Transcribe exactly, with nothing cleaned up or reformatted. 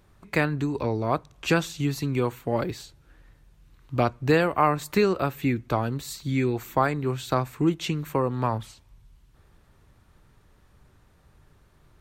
You can do a lot just using your voice. But there are still a few times you'll find yourself reaching for a mouse.